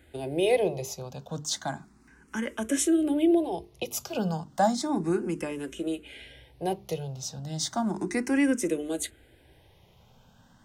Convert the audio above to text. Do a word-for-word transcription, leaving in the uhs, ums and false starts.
が見えるんですよね、こっちから。あれ、私の飲み物いつ来るの？大丈夫？みたいな気になってるんですよね。しかも受け取り口でお待ち